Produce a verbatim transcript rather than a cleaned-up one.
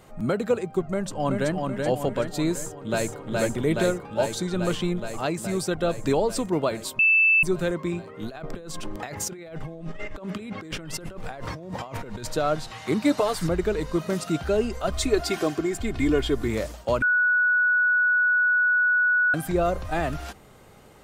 Medical equipments on rent, on rent or for purchase like, like ventilator, like, oxygen like, machine, like, I C U like, setup. They also provide physiotherapy, lab test, X-ray at home, complete patient setup at home after discharge. इनके पास medical equipments की कई अच्छी अच्छी companies की dealership भी है और N C R and